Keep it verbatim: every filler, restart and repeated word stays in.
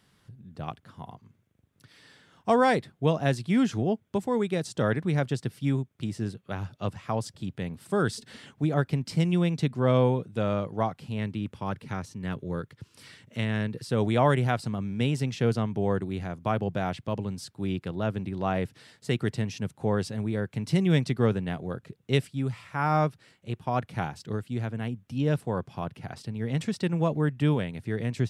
dot com. All right. Well, as usual, before we get started, we have just a few pieces of housekeeping. First, we are continuing to grow the Rock Candy Podcast Network. And so we already have some amazing shows on board. We have Bible Bash, Bubble and Squeak, eleventy Life, Sacred Tension, of course, and we are continuing to grow the network. If you have a podcast or if you have an idea for a podcast and you're interested in what we're doing, if you're interested